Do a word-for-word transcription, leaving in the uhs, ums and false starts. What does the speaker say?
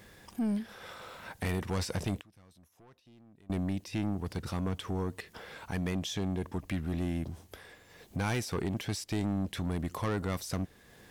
Hmm. And it was, I think, two thousand fourteen, in a meeting with a dramaturg, I mentioned it would be really nice or interesting to maybe choreograph some